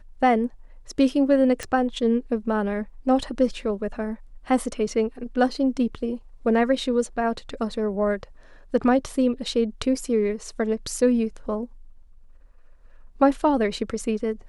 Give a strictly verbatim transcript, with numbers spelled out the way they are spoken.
Then, speaking with an expansion of manner not habitual with her, hesitating and blushing deeply whenever she was about to utter a word that might seem a shade too serious for lips so youthful. "My father," she proceeded,